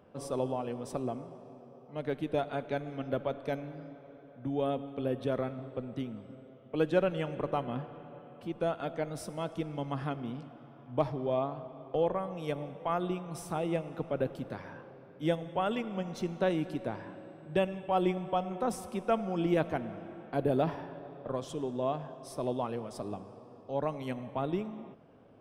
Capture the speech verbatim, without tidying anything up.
sallallahu alaihi wasallam, maka kita akan mendapatkan dua pelajaran penting. Pelajaran yang pertama, kita akan semakin memahami bahwa orang yang paling sayang kepada kita, yang paling mencintai kita, dan paling pantas kita muliakan adalah Rasulullah sallallahu alaihi wasallam. Orang yang paling